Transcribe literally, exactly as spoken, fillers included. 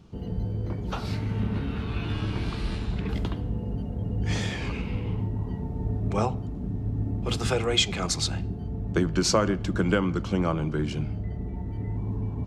Well, what does the Federation Council say? They've decided to condemn the Klingon invasion.